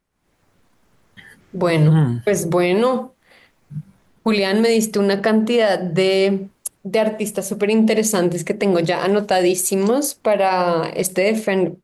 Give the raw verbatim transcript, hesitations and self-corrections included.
Bueno, Mm, pues bueno, Julián, me diste una cantidad de, de artistas súper interesantes que tengo ya anotadísimos para este Defend